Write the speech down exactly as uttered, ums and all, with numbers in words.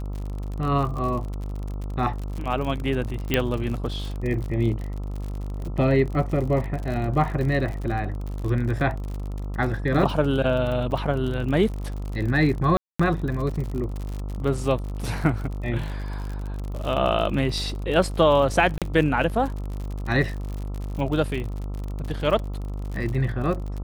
اه اه صح. معلومة جديدة دي، يلا بينا نخش. خير جميل. طيب اكتر بحر آه بحر مالح في العالم، اظن ده سهل. عايز اختيارات؟ بحر ال- بحر الميت. الميت، ما هو الملح اللي موتهم كلهم. بالظبط. ايوه آه ماشي يا اسطى، ساعة بيج بن عارفها؟ عارف. موجودة فين؟ ادي خيارات. اديني خيارات.